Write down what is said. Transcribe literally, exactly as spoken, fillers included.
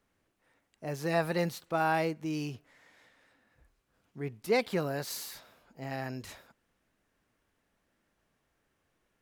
as evidenced by the ridiculous and